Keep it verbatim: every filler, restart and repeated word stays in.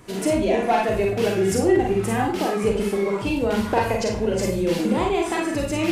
Mteja kupata vyakula vizuri na vitamu kuanzia kifungua kinywa mpaka chakula cha jioni. Ndani ya Sunset Hotel